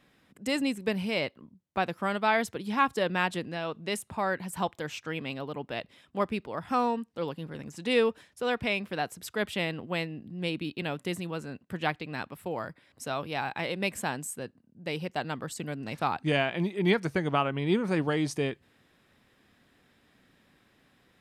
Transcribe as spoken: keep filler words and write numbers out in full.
Disney's been hit by the coronavirus, but you have to imagine, though, this part has helped their streaming a little bit. More people are home. They're looking for things to do. So they're paying for that subscription when maybe, you know, Disney wasn't projecting that before. So, yeah, I, it makes sense that they hit that number sooner than they thought. Yeah, and, and you have to think about it. I mean, even if they raised it